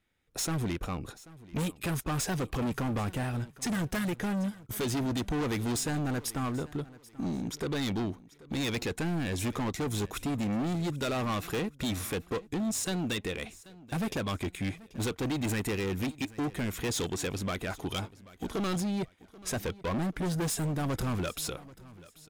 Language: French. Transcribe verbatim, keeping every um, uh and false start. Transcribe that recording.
sans vous les prendre. Mais quand vous pensez à votre premier compte bancaire, tu sais, dans le temps à l'école, là, vous faisiez vos dépôts avec vos scènes dans la petite enveloppe, là. Hum, c'était bien beau. Mais avec le temps, ce vieux compte-là vous a coûté des milliers de dollars en frais, puis vous ne faites pas une scène d'intérêt. Avec la Banque Q, vous obtenez des intérêts élevés et aucun frais sur vos services bancaires courants. Autrement dit, ça fait pas mal plus de scènes dans votre enveloppe, ça.